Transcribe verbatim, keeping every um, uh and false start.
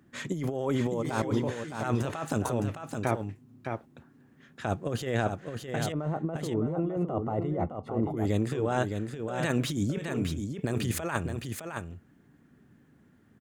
อีโวอีโวตามตามสภาพสังคมครับครับครับโอเคครับโอเคครับมามาสู่เรื่องเรื่องต่อไปที่อยากชวนคุยกันคือว่าหนังผีญี่ปุ่นหนังผีฝรั่งหนังผีฝรั่ง